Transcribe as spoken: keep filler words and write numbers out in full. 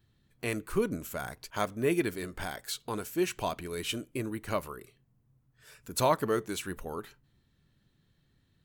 and could in fact have negative impacts on a fish population in recovery. To talk about this report,